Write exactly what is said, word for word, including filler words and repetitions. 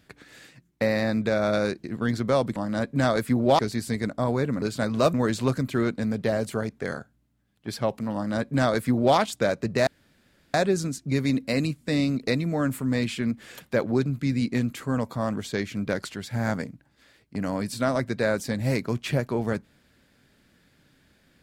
And uh, it rings a bell. Now, if you walk, because he's thinking, oh, wait a minute, listen, I love where he's looking through it, and the dad's right there, just helping along. Now, if you watch that, the dad, dad isn't giving anything, any more information that wouldn't be the internal conversation Dexter's having. You know, it's not like the dad saying, hey, go check over at